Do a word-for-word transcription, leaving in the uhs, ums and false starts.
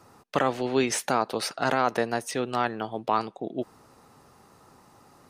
Правовий статус Ради Національного банку України